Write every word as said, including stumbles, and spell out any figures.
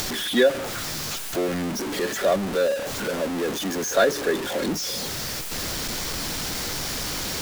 vier. Und jetzt haben wir, wir haben jetzt diese Size Breakpoints.